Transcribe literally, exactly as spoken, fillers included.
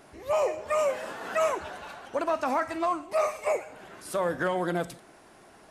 What about the Harkin loan? Sorry, girl, we're gonna have to